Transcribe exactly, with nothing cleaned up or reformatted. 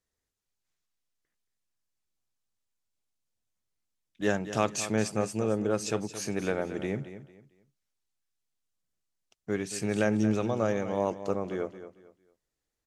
Yani tartışma esnasında ben biraz çabuk sinirlenen biriyim. Böyle sinirlendiğim zaman aynen o alttan alıyor.